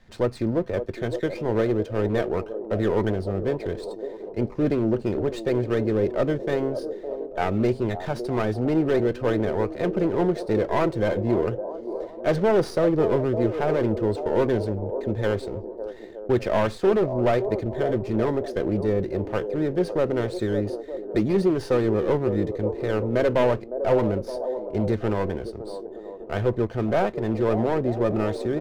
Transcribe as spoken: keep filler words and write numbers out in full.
which lets you look at the transcriptional regulatory network of your organism of interest, including looking at which things regulate other things, uh, making a customized mini regulatory network, and putting omics data onto that viewer, as well as cellular overview highlighting tools for organism comparison, which are sort of like the comparative genomics that we did in part three of this webinar series, but using the cellular overview to compare metabolic elements in different organisms. I hope you'll come back and enjoy more of these webinar series.